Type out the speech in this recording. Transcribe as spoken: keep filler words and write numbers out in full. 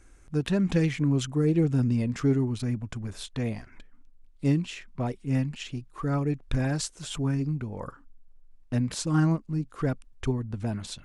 The temptation was greater than the intruder was able to withstand. Inch by inch he crowded past the swaying door and silently crept toward the venison.